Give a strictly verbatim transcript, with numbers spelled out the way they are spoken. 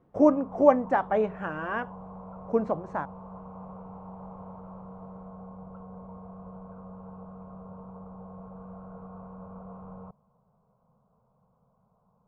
คุณควรจะไปหาคุณสมศักดิ์